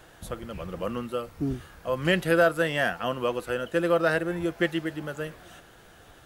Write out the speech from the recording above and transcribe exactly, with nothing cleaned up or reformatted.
सकिन भनेर भन्नुहुन्छ। अब मेन ठेकेदार चाहिँ यहाँ आउनु भएको छैन, त्यसले गर्दाखेरि पनि यो पेटी पेटीमा चाहिँ